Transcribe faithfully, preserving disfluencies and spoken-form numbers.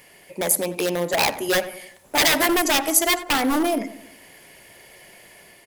Fitness maintain हो जाती है। पर अगर मैं जाके सिर्फ पानी में